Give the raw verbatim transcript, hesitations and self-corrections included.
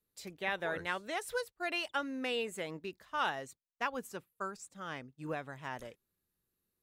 together. Now, this was pretty amazing because that was the first time you ever had it.